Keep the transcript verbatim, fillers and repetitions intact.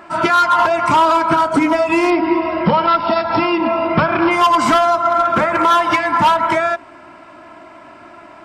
Ստյակ մեր քաղաքացիների որոշեցին բռնի ուժով բերման ենթարկել